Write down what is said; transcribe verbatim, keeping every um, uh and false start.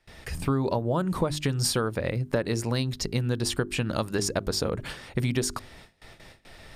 through a one-question survey that is linked in the description of this episode. If you just